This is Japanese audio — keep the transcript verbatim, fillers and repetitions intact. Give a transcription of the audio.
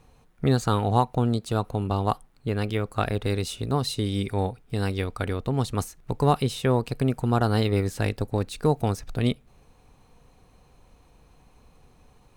皆さんおはこんにちは、こんばんは。柳岡 エルエルシー の シーイーオー 柳岡亮と申します。僕は一生お客に困らないウェブサイト構築をコンセプトに